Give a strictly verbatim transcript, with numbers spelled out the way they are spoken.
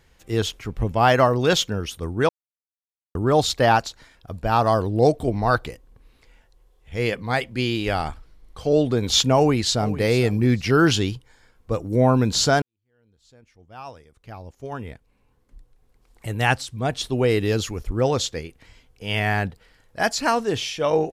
is to provide our listeners the real, the real stats about our local market. Hey, it might be uh, cold and snowy someday in New Jersey, but warm and sunny here in the Central Valley of California. And that's much the way it is with real estate. And that's how this show